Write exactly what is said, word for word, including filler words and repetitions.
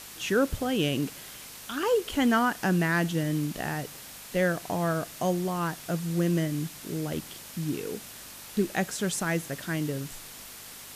you're playing, I cannot imagine that there are a lot of women like you who exercise the kind of